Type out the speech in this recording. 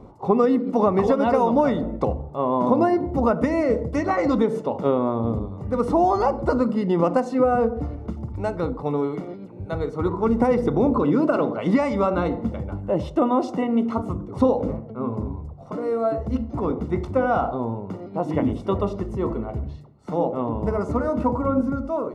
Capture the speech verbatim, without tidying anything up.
この一歩がめちゃめちゃ重いと、この一歩が 出, 出ないのですと。でもそうなった時に私はなんかこのなんかそれここに対して文句を言うだろうか、いや言わないみたいな。だから人の視点に立つってことね。そう、うん、これは一個できたら、うん、確かに人として強くなるし。そう、うん、だからそれを極論にすると